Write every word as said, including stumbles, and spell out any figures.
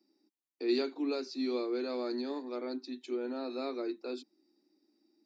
Eiakulazioa bera baino garrantzitsuena da gaitasun hori.